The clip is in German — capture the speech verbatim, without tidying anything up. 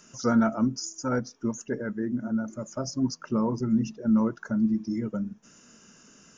seiner Amtszeit durfte er wegen einer Verfassungsklausel nicht erneut kandidieren.